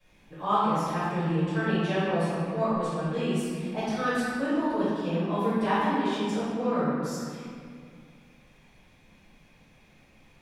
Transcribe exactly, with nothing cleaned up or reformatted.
In August, after the Attorney General's report was released, At Times quibbled with Kim over definitions of words.